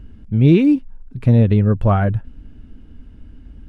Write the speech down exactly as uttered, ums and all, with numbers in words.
"Me?" the Canadian replied.